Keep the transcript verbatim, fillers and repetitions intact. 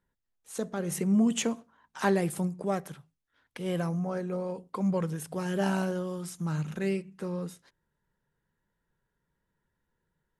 Se parece mucho al iPhone cuatro, que era un modelo con bordes cuadrados, más rectos.